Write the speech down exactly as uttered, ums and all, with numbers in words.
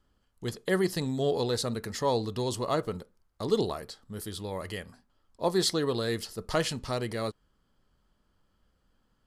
With everything more or less under control, the doors were opened, a little late, Murphy's Law again. Obviously relieved, the patient partygoers